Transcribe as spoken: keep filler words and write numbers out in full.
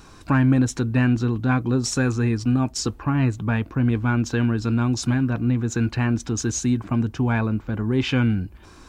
Prime Minister Denzil Douglas says he is not surprised by Premier Vance Emery's announcement that Nevis intends to secede from the two-island federation.